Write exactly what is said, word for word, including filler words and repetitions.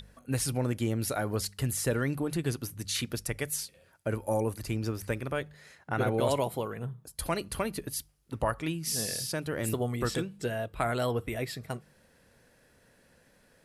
This is one of the games I was considering going to because it was the cheapest tickets out of all of the teams I was thinking about. And I was god awful arena. It's twenty, twenty-two. It's the Barclays yeah. Centre in Brooklyn. It's the one where you sit uh, parallel with the ice and can't